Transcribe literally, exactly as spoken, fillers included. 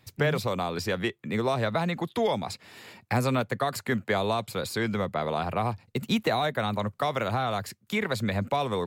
persoonallisia vi, niin kuin lahjoja, vähän niin kuin Tuomas. Hän sanoi, että kaksikymmentä on lapselle syntymäpäivälahjan raha. Että itse aikana antanut kaverille hääläksi kirvesmiehen palvelu,